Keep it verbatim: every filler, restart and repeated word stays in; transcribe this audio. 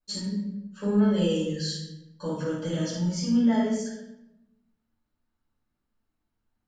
fue uno de ellos, con fronteras muy similares